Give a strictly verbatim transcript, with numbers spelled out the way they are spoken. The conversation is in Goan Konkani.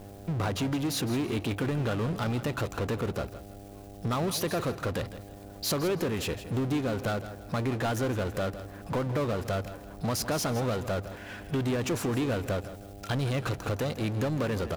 भाजी बिजी सगळी एकीकडेन घालून आमी तें खतखतें करतात. नांवूच तेका खतखतें. सगळे तरेचे दुदी घालतात, मागीर गाजर घालतात, गड्डो घालतात, मस्का सांगो घालतात, दुदयाच्यो फोडी घालतात आनी हें खतखतें एकदम बरें जाता.